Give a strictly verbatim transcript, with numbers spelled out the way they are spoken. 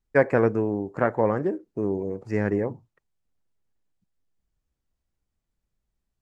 É aquela do Cracolândia, do Zé Ariel.